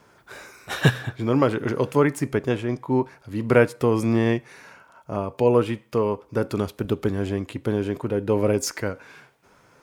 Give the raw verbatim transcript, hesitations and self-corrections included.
že normálne, že, že otvoriť si peňaženku, vybrať to z nej a položiť to, dať to naspäť do peňaženky, peňaženku dať do vrecka.